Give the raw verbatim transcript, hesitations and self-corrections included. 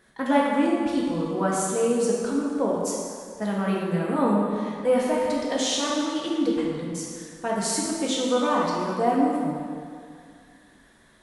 And like real people who are slaves of common thoughts that are not even their own, they affected a shadowy independence by the superficial variety of their movement.